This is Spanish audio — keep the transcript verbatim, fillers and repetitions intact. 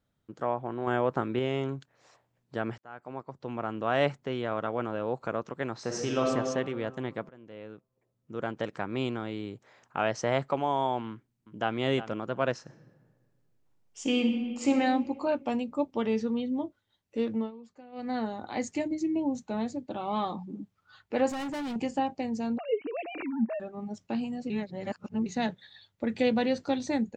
un trabajo nuevo también. Ya me estaba como acostumbrando a este y ahora, bueno, debo buscar otro que no sé si lo sé hacer y voy a tener que aprender durante el camino y a veces es como, mm, da miedito, ¿no te parece? Sí, sí me da un poco de pánico por eso mismo, que no he buscado nada. Ah, es que a mí sí me gustaba ese trabajo, pero sabes también que estaba pensando en unas páginas y las voy a revisar, porque hay varios call centers.